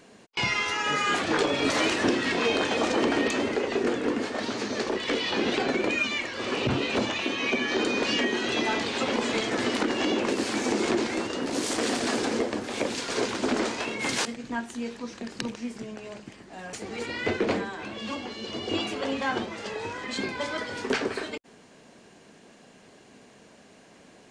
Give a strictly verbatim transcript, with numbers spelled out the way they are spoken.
пятнадцать лет кошка срок жизни у нее э, третьего недавно.